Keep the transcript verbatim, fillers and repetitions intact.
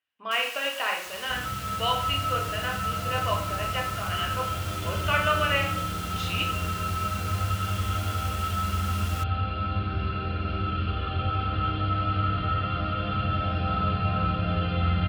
Michael टायसनान boxing करतना दुसऱ्या बॉक्सराच्या कानाचो फोगोच काडलो मरे. शी.